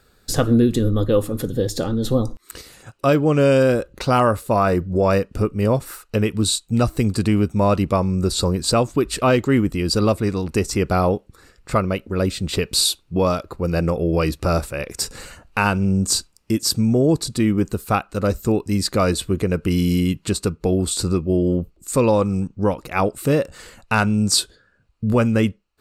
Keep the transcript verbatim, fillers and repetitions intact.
Just having moved in with my girlfriend for the first time as well. I want to clarify why it put me off, and it was nothing to do with Mardy Bum, the song itself, which I agree with you is a lovely little ditty about trying to make relationships work when they're not always perfect. And it's more to do with the fact that I thought these guys were going to be just a balls to the wall, full on rock outfit. And when they